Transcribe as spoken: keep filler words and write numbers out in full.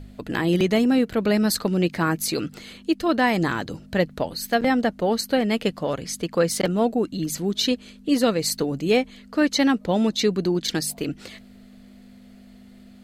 ili da imaju problema s komunikacijom i to daje nadu. Pretpostavljam da postoje neke koristi koje se mogu izvući iz ove studije koje će nam pomoći u budućnosti.